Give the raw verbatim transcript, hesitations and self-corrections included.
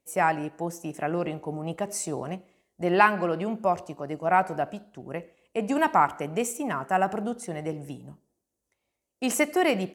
posti fra loro in comunicazione, dell'angolo di un portico decorato da pitture e di una parte destinata alla produzione del vino. Il settore di